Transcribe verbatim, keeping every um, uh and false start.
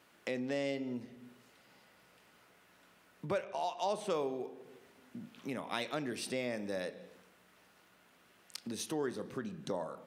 And then, but also, you know, I understand that the stories are pretty dark.